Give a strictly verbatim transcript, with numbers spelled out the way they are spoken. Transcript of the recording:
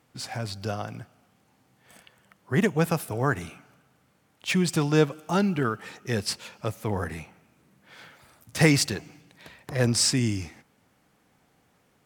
has done. Read it with authority. Choose to live under its authority. Taste it and see